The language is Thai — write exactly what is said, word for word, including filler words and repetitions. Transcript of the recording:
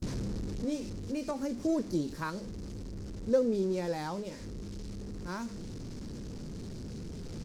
นี่นี่ต้องให้พูดกี่ครั้งเรื่องมีเมียแล้วเนี่ยฮะ